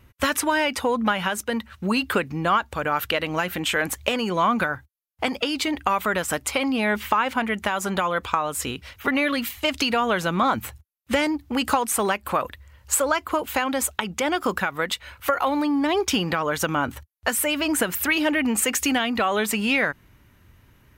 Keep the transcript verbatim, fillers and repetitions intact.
That's why I told my husband we could not put off getting life insurance any longer. An agent offered us a ten-year, five hundred thousand dollars policy for nearly fifty dollars a month. Then we called SelectQuote. SelectQuote found us identical coverage for only nineteen dollars a month, a savings of three hundred sixty-nine dollars a year.